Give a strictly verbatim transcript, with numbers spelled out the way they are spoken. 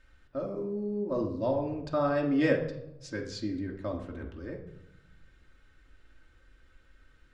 "Oh, a long time yet," said Celia confidently.